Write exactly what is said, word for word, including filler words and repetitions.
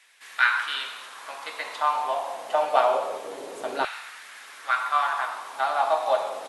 ปากครีมตรงที่เป็นช่องลกช่องเว้าสำหรับวางท่อนะครับแล้วเราก็กด